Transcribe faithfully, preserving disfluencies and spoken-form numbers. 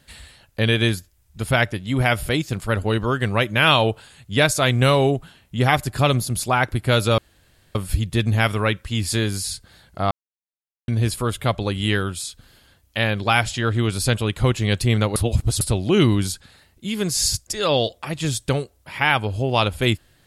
And it is the fact that you have faith in Fred Hoiberg. And right now, yes, I know you have to cut him some slack because of, of he didn't have the right pieces uh, in his first couple of years. And last year, he was essentially coaching a team that was supposed to lose. Even still, I just don't have a whole lot of faith